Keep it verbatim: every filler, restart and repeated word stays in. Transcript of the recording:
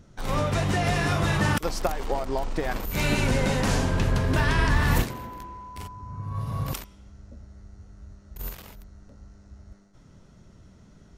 The statewide lockdown.